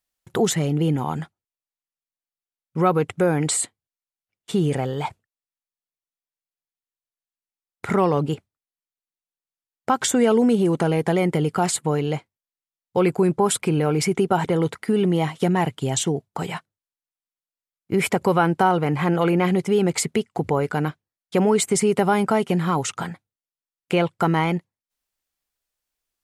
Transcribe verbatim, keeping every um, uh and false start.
usein vinoon. Robert Burns, hiirelle. Prologi. Paksuja lumihiutaleita lenteli kasvoille. Oli kuin poskille olisi tipahdellut kylmiä ja märkiä suukkoja. Yhtä kovan talven hän oli nähnyt viimeksi pikkupoikana ja muisti siitä vain kaiken hauskan. Kelkkamäen,